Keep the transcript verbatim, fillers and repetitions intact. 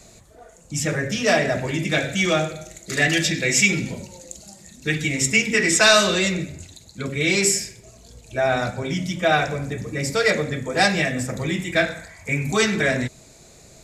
y se retira de la política activa el año ochenta y cinco. Entonces, quien esté interesado en lo que es la política, la historia contemporánea de nuestra política, encuentra en